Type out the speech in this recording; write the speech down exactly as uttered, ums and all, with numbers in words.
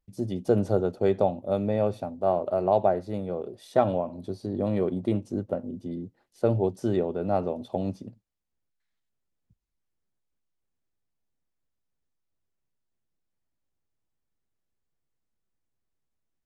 自己政策的推动，而没有想到呃老百姓有向往就是拥有一定资本以及生活自由的那种憧憬。